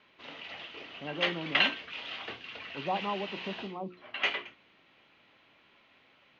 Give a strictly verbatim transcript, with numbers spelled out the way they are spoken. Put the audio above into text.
Can I go in on that? Is that not what the Christian life